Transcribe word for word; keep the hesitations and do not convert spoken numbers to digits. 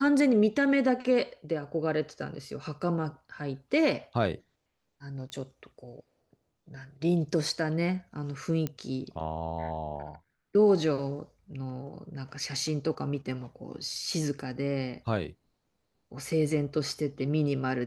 完全に見た目だけで憧れてたんですよ。袴履いて、はい。あの、ちょっとこう、なん凛としたね、あの雰囲気、あ道場のなんか写真とか見てもこう静かで、あ、はい。こう整然としててミニマル